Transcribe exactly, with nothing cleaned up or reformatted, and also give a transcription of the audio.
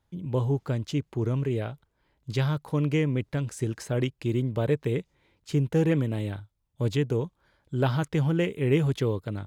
ᱤᱧ ᱵᱟᱹᱦᱩ ᱠᱟᱧᱪᱤᱯᱩᱨᱚᱢ ᱨᱮᱭᱟᱜ ᱡᱟᱦᱟᱸ ᱠᱷᱚᱱᱜᱮ ᱢᱤᱫᱴᱟᱝ ᱥᱤᱞᱠ ᱥᱟᱹᱲᱤ ᱠᱤᱨᱤᱧ ᱵᱟᱨᱮᱛᱮ ᱪᱤᱱᱛᱟᱹ ᱨᱮ ᱢᱮᱱᱟᱭᱟ ᱚᱡᱮ ᱫᱚ ᱞᱟᱦᱟ ᱛᱮᱦᱚᱸᱞᱮ ᱮᱲᱮ ᱦᱚᱪᱚ ᱟᱠᱟᱱᱟ ᱾